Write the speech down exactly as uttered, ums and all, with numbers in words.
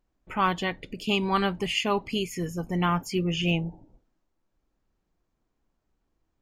The project became one of the showpieces of the Nazi regime.